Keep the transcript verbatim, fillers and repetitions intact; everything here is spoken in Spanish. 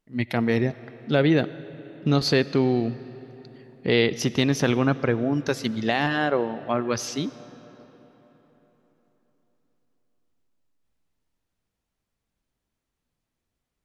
Me cambiaría la vida. No sé, tú, eh, si tienes alguna pregunta similar o, o algo así.